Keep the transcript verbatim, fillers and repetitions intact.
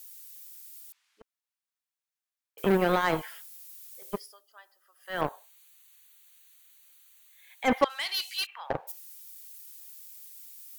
in your life that you're still trying to fulfill. And for many people,